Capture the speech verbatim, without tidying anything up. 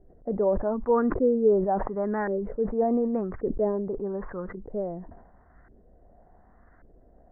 A daughter, born two years after their marriage, was the only link that bound the ill-assorted pair.